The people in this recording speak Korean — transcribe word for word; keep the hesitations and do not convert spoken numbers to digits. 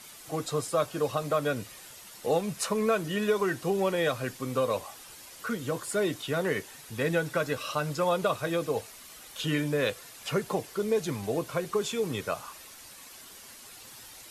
고쳐 쌓기로 한다면 엄청난 인력을 동원해야 할 뿐더러 그 역사의 기한을 내년까지 한정한다 하여도 기일 내에 결코 끝내지 못할 것이옵니다.